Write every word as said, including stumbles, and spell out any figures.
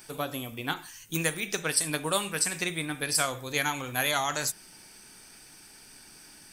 பார்த்தீங்க அப்படின்னா இந்த வீட்டு பிரச்சனை, இந்த குடோன் பிரச்சனை திருப்பி இன்னும் பெருசாக போகுது. ஏன்னா உங்களுக்கு நிறைய ஆர்டர்ஸ்